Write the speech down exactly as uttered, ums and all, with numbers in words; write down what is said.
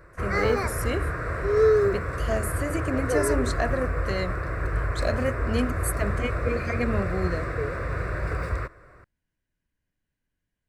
اسكندريه في الصيف بتحسسك ان انت اصلا مش قادره ت... مش قادره ان انت تستمتعي بكل حاجه موجوده.